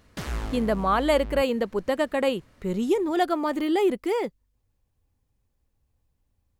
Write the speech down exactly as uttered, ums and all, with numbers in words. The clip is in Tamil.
இந்த மால்ல இருக்கிற இந்த புத்தகக் கடை பெரிய நூலகம் மாதிரில இருக்கு.